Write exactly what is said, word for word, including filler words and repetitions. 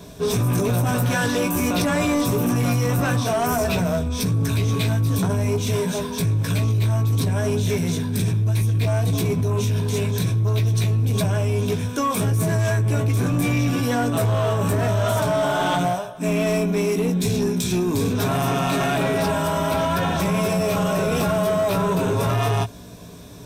तोहफा क्या लेके जाए तुम ये बताना, खाली हाथ आए थे हम खाली हाथ जाएंगे, बस प्यार के दो मीठे बोल झिलमिलाएंगे। तो हंस क्योंकि दुनिया को है है मेरे दिल तू आ जा।